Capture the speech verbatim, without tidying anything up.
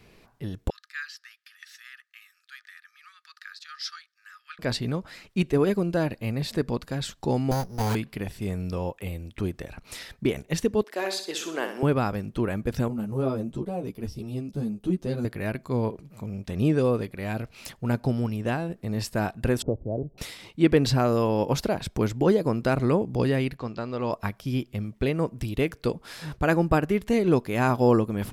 El podcast de Crecer en Twitter. Mi nuevo podcast, yo soy Nahuel Casino y te voy a contar en este podcast cómo voy creciendo en Twitter. Bien, este podcast es una nueva aventura. He empezado una nueva aventura de crecimiento en Twitter, de crear co- contenido, de crear una comunidad en esta red social. Y he pensado, ostras, pues voy a contarlo, voy a ir contándolo aquí en pleno directo para compartirte lo que hago, lo que me